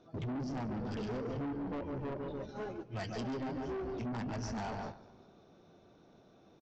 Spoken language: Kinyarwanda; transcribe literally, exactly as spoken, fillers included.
ntuzababare nk'uko bagirira imana zabo.